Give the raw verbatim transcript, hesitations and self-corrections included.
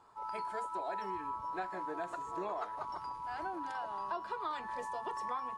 Hey, Crystal, I didn't mean to knock on Vanessa's door. I don't know. Oh, come on, Crystal. What's wrong with